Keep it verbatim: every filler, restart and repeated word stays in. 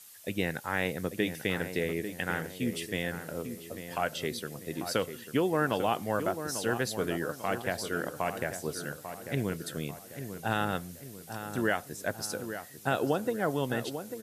Again, I am a big fan of Dave, and I'm a huge fan of, of Podchaser and what they do. So you'll learn a lot more about the service, whether you're a podcaster, a podcast listener, anyone in between, um, throughout this episode. Uh, one thing I will mention...